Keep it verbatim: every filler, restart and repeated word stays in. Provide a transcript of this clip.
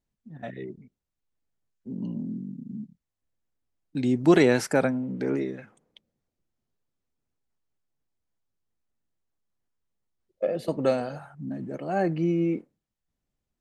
Hai. Hmm, libur ya sekarang Deli ya. Besok udah ngajar lagi.